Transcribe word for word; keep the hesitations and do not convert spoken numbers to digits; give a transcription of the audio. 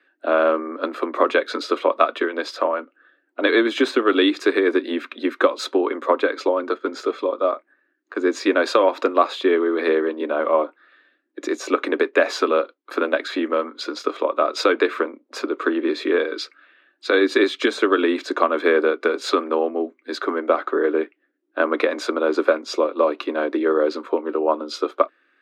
um, and fun projects and stuff like that during this time. And it, it was just a relief to hear that you've you've got sporting projects lined up and stuff like that. Because it's, you know, so often last year we were hearing, you know, oh, it's, it's looking a bit desolate for the next few months and stuff like that. So different to the previous years. So it's it's just a relief to kind of hear that, that some normal is coming back, really. And we're getting some of those events like, like you know, the Euros and Formula One and stuff back.